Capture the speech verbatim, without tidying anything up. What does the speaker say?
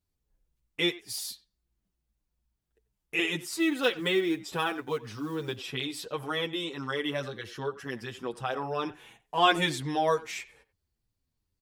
it's it seems like maybe it's time to put Drew in the chase of Randy, and Randy has like a short transitional title run on his march